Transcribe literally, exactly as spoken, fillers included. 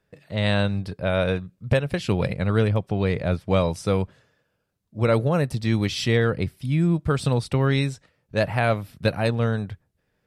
and a beneficial way and a really helpful way as well. So what I wanted to do was share a few personal stories that have that I learned